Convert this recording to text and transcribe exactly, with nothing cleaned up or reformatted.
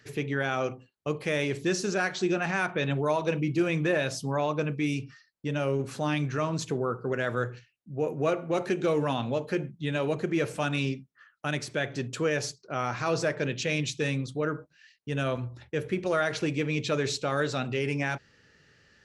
figure out, okay, if this is actually going to happen and we're all going to be doing this, and we're all going to be, you know, flying drones to work or whatever, what what what could go wrong? What could, you know, what could be a funny, unexpected twist? Uh, how is that going to change things? What are, you know, if people are actually giving each other stars on dating apps,